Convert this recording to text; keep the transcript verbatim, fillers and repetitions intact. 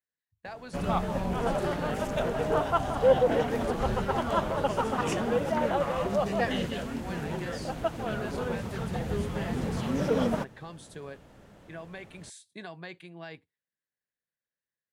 That was tough. When it comes to it, you know, making, you know, making like